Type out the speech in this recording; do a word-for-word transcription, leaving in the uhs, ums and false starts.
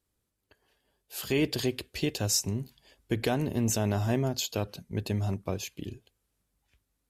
Fredrik Petersen begann in seiner Heimatstadt mit dem Handballspiel.